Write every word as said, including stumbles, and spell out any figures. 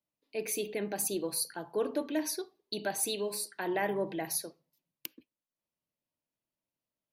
Existen pasivos a corto plazo y pasivos a largo plazo.